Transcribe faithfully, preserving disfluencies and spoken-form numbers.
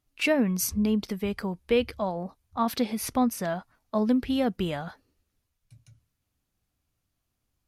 Jones named the vehicle Big Ol after his sponsor, Olympia Beer.